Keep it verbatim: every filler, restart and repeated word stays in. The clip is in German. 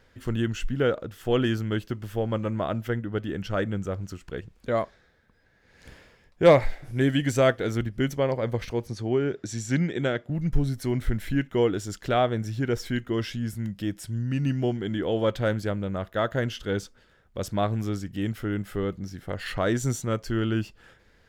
von jedem Spieler vorlesen möchte, bevor man dann mal anfängt, über die entscheidenden Sachen zu sprechen. Ja. Ja, nee, wie gesagt, also die Bills waren auch einfach strotzenshohl. Sie sind in einer guten Position für ein Field Goal. Es ist klar, wenn sie hier das Field Goal schießen, geht's Minimum in die Overtime. Sie haben danach gar keinen Stress. Was machen sie? Sie gehen für den vierten. Sie verscheißen es natürlich.